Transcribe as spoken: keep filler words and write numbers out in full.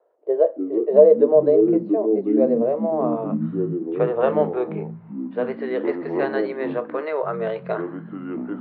J'allais demander une question et tu allais vraiment, euh, tu allais vraiment bugger. J'allais te dire, est-ce que c'est un animé japonais ou américain?